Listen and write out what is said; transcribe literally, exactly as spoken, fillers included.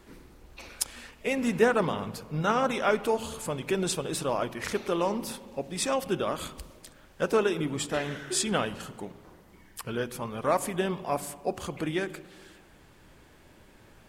In die derde maand, na die uittocht van die kinders van Israël uit Egypteland, op diezelfde dag, het hulle in die woestijn Sinai gekom. Hulle het van Rafidim af opgebreek